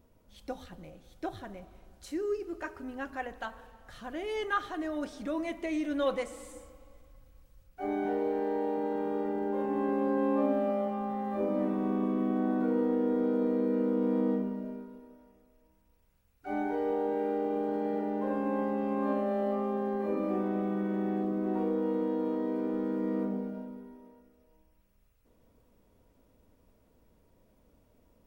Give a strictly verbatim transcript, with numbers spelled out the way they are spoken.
一羽一羽注意深く磨かれた華麗な羽を広げているのです。